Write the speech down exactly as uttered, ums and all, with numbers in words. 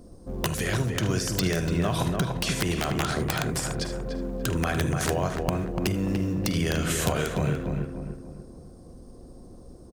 Und während du es dir noch bequemer machen kannst, du meinen Worten in dir folgen.